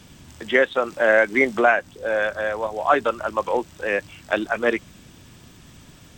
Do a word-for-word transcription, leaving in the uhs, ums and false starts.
جيسون جرينبلات وهو أيضا المبعوث الأمريكي